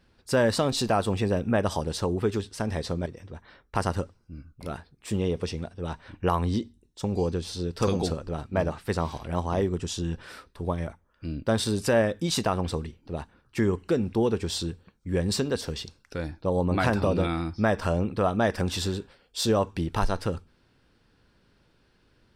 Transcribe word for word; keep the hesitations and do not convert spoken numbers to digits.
在上汽大众现在卖的好的车，无非就是三台车卖点，对吧？帕萨特，嗯，对吧？去年也不行了，对吧？朗逸，中国就是特供车，对吧？卖的非常好。然后还有一个就是途观 L， 嗯，但是在一汽大众手里，对吧？就有更多的就是原生的车型，对，对，我们看到的迈腾，对吧？迈腾其实是要比帕萨特